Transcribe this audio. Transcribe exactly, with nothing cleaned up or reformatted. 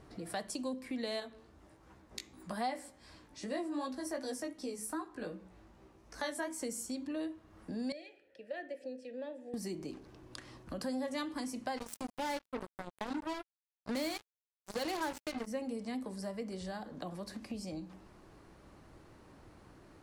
les fatigues oculaires. Bref, je vais vous montrer cette recette qui est simple, très accessible, mais qui va définitivement vous aider. Notre ingrédient principal ici va être le concombre, mais vous allez rajouter des ingrédients que vous avez déjà dans votre cuisine.